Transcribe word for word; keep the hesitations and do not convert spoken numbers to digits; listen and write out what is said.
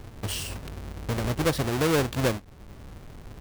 pues, te lo metieras en el medio del quilombo.